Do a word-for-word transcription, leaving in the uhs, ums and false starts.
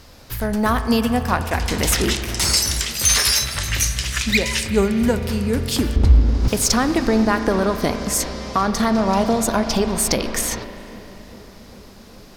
For not needing a contractor this week. Yes, you're lucky you're cute. It's time to bring back the little things. On-time arrivals are table stakes.